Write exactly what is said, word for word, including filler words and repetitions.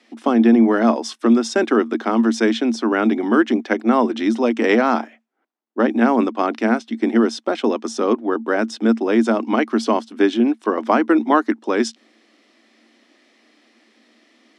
find anywhere else from the center of the conversation surrounding emerging technologies like A I. Right now on the podcast, you can hear a special episode where Brad Smith lays out Microsoft's vision for a vibrant marketplace